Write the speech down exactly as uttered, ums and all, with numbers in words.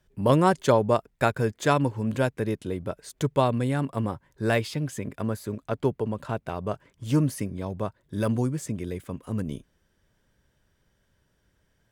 ꯃꯉꯥ ꯆꯥꯎꯕ ꯀꯥꯈꯜ ꯆꯥꯝꯃ ꯍꯨꯝꯗ꯭ꯔꯥ ꯇꯔꯦꯠ ꯂꯩꯕ ꯁ꯭ꯇꯨꯄꯥ ꯃꯌꯥꯝ ꯑꯃ, ꯂꯥꯏꯁꯪꯁꯤꯡ ꯑꯃꯁꯨꯡ ꯑꯇꯣꯞꯄ ꯃꯈꯥ ꯇꯥꯕ ꯌꯨꯝꯁꯤꯡ ꯌꯥꯎꯕ ꯂꯝꯕꯣꯏꯕꯁꯤꯡꯒꯤ ꯂꯩꯐꯝ ꯑꯃꯅꯤ꯫